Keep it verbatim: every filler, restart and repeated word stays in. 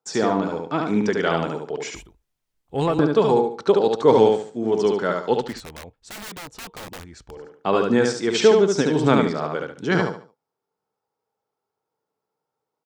sociálneho a integrálneho počtu. Ohľadne toho, kto od koho v úvodzovkách odpisoval, sa vedel celkom dlhý spor. Ale dnes je všeobecne uznaný záver, že ho